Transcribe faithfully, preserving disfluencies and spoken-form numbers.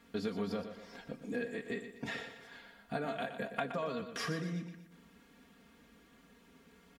Because it was a, it, it, I don't, I, I thought it was a pretty